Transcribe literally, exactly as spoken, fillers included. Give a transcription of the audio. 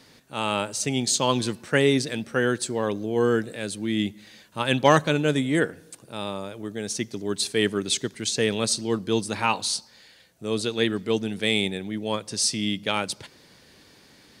uh, singing songs of praise and prayer to our Lord as we uh, embark on another year. Uh, we're going to seek the Lord's favor. The scriptures say, unless the Lord builds the house, those that labor build in vain, and we want to see God's